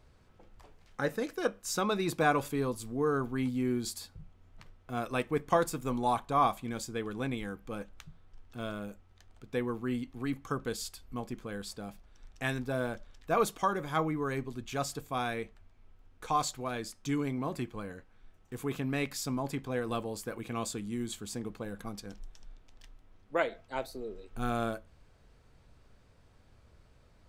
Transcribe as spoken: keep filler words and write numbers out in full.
I think that some of these battlefields were reused, uh, like with parts of them locked off, you know, so they were linear, but uh, but they were re repurposed multiplayer stuff. And uh, that was part of how we were able to justify cost-wise doing multiplayer. If we can make some multiplayer levels that we can also use for single-player content. Right, absolutely. Uh,